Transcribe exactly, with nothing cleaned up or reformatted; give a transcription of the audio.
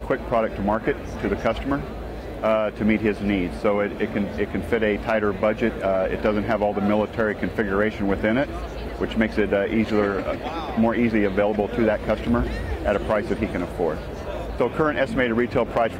quick product to market to the customer uh, to meet his needs. So it, it can it can fit a tighter budget. Uh, it doesn't have all the military configuration within it, which makes it uh, easier, uh, more easily available to that customer at a price that he can afford. So current estimated retail price for